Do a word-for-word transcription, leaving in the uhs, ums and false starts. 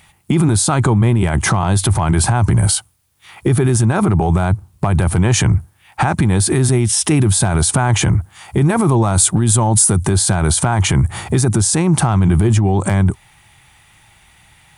Even the psychomaniac tries to find his happiness. If it is inevitable that, by definition, happiness is a state of satisfaction, it nevertheless results that this satisfaction is at the same time individual and